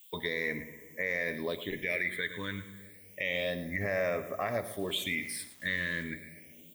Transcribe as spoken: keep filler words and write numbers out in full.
game, and like you're Dowdy Ficklin, and you have I have four seats, and